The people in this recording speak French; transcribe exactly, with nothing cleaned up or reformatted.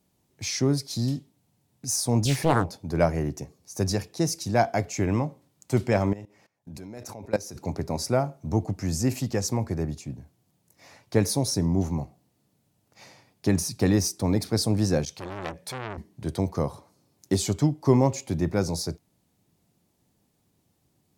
choses qui sont différentes de la réalité. C'est-à-dire, qu'est-ce qui, là, actuellement, te permet de mettre en place cette compétence-là beaucoup plus efficacement que d'habitude? Quels sont ces mouvements? Quelle, quelle est ton expression de visage? Quelle est la tenue de ton corps? Et surtout, comment tu te déplaces dans cette